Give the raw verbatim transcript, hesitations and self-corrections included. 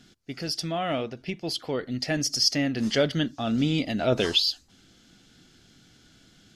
Because tomorrow the People's Court intends to stand in judgment on me and others.